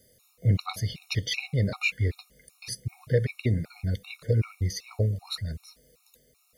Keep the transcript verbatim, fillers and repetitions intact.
Und was sich in Tschetschenien abspielt, ist nur der Beginn einer Dekolonisierung Russlands.